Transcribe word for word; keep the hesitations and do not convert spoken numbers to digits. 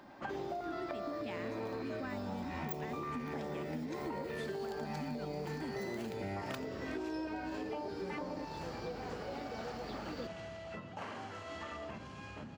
Thưa quý vị khán giả, liên quan đến vụ án chuyến bay giải cứu thu hút sự quan tâm dư luận những ngày gần đây.